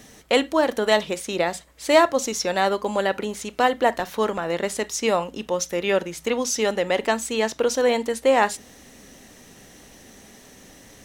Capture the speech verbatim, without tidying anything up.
El puerto de Algeciras se ha posicionado como la principal plataforma de recepción y posterior distribución de mercancías procedentes de Asia.